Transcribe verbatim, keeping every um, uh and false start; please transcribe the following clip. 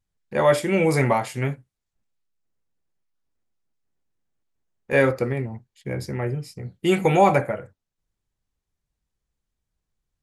Eu acho que não usa embaixo, né? É, eu também não. Acho que deve ser mais em cima. E incomoda, cara?